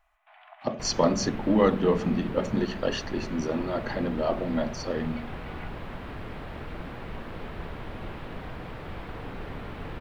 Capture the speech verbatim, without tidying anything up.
Ab zwanzig Uhr dürfen die öffentlich-rechtlichen Sender keine Werbung mehr zeigen.